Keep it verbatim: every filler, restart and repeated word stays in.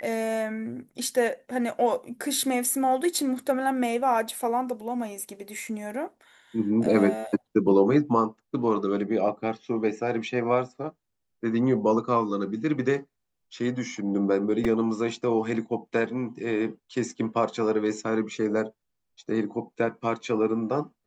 Ee, işte hani o kış mevsimi olduğu için muhtemelen meyve ağacı falan da bulamayız gibi düşünüyorum. Hı hı, evet, Ee, de bulamayız. Mantıklı bu arada, böyle bir akarsu vesaire bir şey varsa dediğin gibi balık avlanabilir. Bir de şeyi düşündüm ben, böyle yanımıza işte o helikopterin e, keskin parçaları vesaire bir şeyler, işte helikopter parçalarından